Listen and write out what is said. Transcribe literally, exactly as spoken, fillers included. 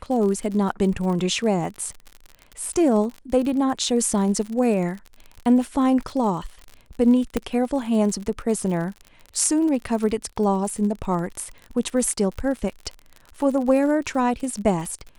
clothes had not been torn to shreds. Still, they did not show signs of wear, and the fine cloth, beneath the careful hands of the prisoner, soon recovered its gloss in the parts which were still perfect, for the wearer tried his best